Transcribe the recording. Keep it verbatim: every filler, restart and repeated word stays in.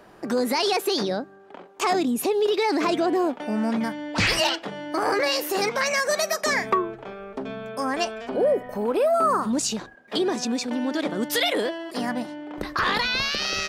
ございやせんよ。タウリン せんミリグラム 配合のおもんな。えおめえ先輩殴るとか。あれおうこれはもしや今事務所に戻れば移れる。やべえあれ